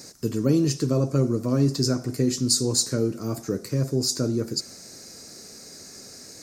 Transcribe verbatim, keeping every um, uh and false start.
The deranged developer revised his application source code after a careful study of its